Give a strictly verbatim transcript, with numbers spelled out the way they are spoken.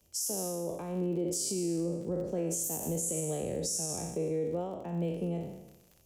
So I needed to replace that missing layer. So I figured, well, I'm making a